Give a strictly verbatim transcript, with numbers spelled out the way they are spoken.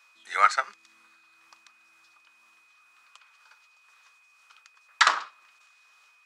You want something?